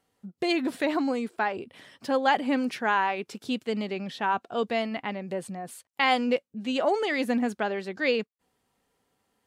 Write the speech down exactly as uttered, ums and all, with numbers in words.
big family fight to let him try to keep the knitting shop open and in business. And the only reason his brothers agree